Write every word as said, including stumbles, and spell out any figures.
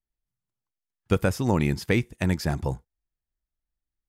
The Thessalonians' Faith and Example.